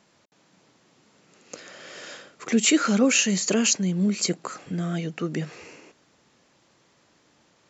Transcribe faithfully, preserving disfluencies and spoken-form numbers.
включи хороший страшный мультик на ютубе